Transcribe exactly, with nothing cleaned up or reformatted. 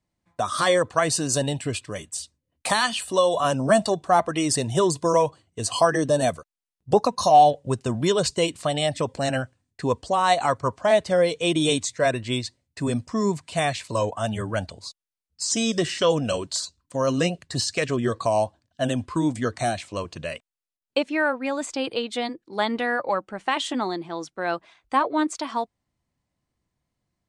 The higher prices and interest rates. Cash flow on rental properties in Hillsborough is harder than ever. Book a call with the Real Estate Financial Planner to apply our proprietary eighty-eight strategies to improve cash flow on your rentals. See the show notes for a link to schedule your call and improve your cash flow today. If you're a real estate agent, lender, or professional in Hillsborough that wants to help